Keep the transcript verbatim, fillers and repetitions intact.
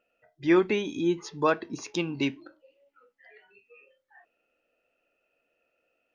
Beauty is but skin deep.